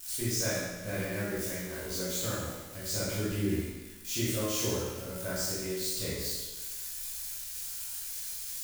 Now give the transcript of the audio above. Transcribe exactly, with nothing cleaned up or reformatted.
She said that in everything that was external, except her beauty, she fell short of a fastidious taste.